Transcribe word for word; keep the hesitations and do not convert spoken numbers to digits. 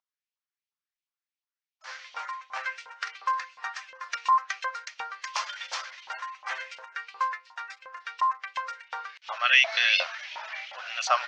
हमारा एक साम